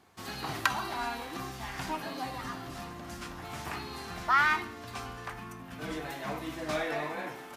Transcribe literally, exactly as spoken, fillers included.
Ba. Đưa này nhậu đi xe hơi rồi.